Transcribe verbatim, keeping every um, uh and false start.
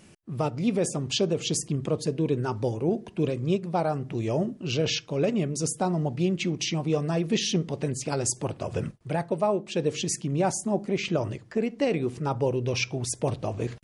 Wadliwe są przede wszystkim procedury naboru, które nie gwarantują, że szkoleniem zostaną objęci uczniowie o najwyższym potencjale sportowym. Brakowało przede wszystkim jasno określonych kryteriów naboru do szkół sportowych.